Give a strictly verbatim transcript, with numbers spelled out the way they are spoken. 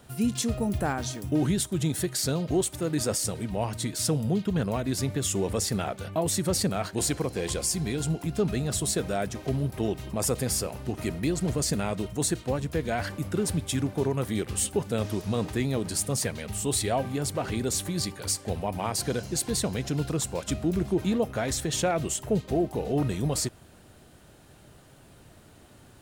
Evite o contágio. O risco de infecção, hospitalização e morte são muito menores em pessoa vacinada. Ao se vacinar, você protege a si mesmo e também a sociedade como um todo. Mas atenção, porque mesmo vacinado, você pode pegar e transmitir o coronavírus. Portanto, mantenha o distanciamento social e as barreiras físicas, como a máscara, especialmente no transporte público e locais fechados, com pouca ou nenhuma segurança.